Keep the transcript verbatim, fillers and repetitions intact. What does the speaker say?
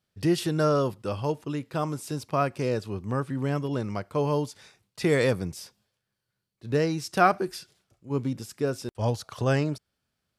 Edition of the Hopefully Common Sense Podcast with Murphy Randall and my co-host, Terry Evans. Today's topics, we'll be discussing false claims,